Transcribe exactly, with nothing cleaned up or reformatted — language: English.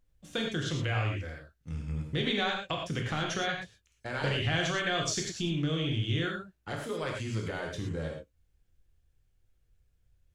I think there's some value there. Mm-hmm. Maybe not up to the contract and that I, he has right now at sixteen million dollars a year. I feel like he's a guy, too, that